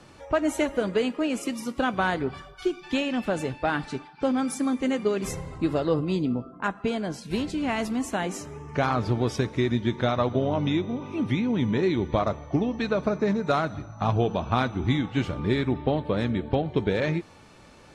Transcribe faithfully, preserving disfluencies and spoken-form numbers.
Podem ser também conhecidos do trabalho, que queiram fazer parte, tornando-se mantenedores, e o valor mínimo apenas vinte reais mensais. Caso você queira indicar algum amigo, envie um e-mail para clube da fraternidade arroba rádio rio de janeiro ponto a m ponto b r